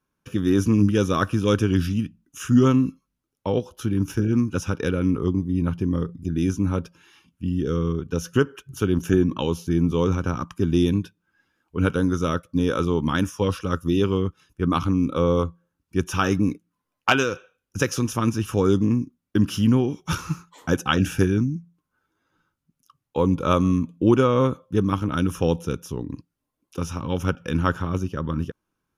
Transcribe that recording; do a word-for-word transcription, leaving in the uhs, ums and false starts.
gewesen. Miyazaki sollte Regie führen, auch zu dem Film. Das hat er dann irgendwie, nachdem er gelesen hat, wie äh, das Skript zu dem Film aussehen soll, hat er abgelehnt und hat dann gesagt, nee, also mein Vorschlag wäre, wir machen, äh, wir zeigen alle sechsundzwanzig Folgen im Kino als ein Film und ähm, oder wir machen eine Fortsetzung. Darauf hat N H K sich aber nicht